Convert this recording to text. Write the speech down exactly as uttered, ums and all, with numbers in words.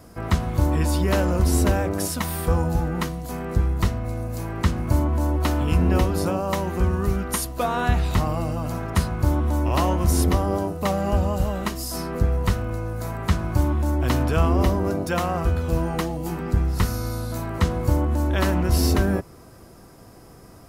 His yellow saxophone, he knows all the roots by heart, all the small bars and all the dark holes and the